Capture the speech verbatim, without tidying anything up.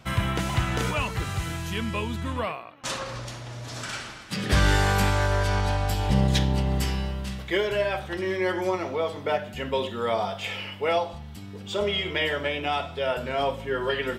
Welcome to Jimbo's Garage. Good afternoon, everyone, and welcome back to Jimbo's Garage. Well, some of you may or may not uh, know, if you're a regular